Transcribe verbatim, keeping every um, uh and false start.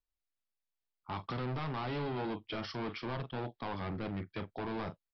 Акырындан айыл болуп жашоочулар толукталганда мектеп курулат.